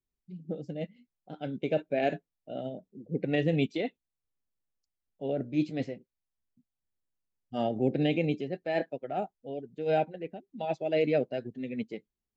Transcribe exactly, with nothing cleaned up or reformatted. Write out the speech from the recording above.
उसने आंटी का पैर अ, घुटने से नीचे और बीच में से, हाँ घुटने के नीचे से पैर पकड़ा, और जो है आपने देखा ना, मांस वाला एरिया होता है घुटने के नीचे,